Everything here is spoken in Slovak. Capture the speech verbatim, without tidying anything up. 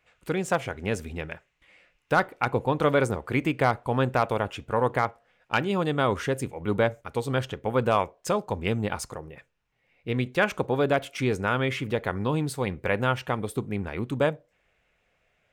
ktorým sa však dnes vyhneme. Tak ako kontroverzného kritika, komentátora či proroka, ani ho nemajú všetci v obľúbe, a to som ešte povedal celkom jemne a skromne. Je mi ťažko povedať, či je známejší vďaka mnohým svojim prednáškam dostupným na YouTube,